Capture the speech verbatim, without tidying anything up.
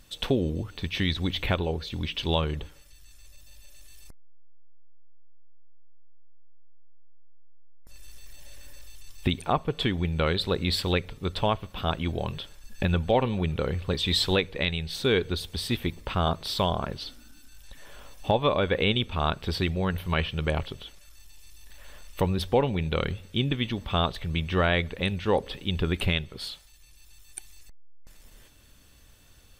tool to choose which catalogs you wish to load. The upper two windows let you select the type of part you want, and the bottom window lets you select and insert the specific part size. Hover over any part to see more information about it. From this bottom window, individual parts can be dragged and dropped into the canvas.